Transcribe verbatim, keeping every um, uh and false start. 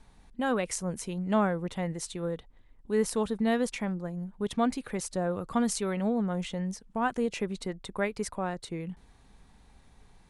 "No, Excellency, no," returned the steward, with a sort of nervous trembling, which Monte Cristo, a connoisseur in all emotions, rightly attributed to great disquietude.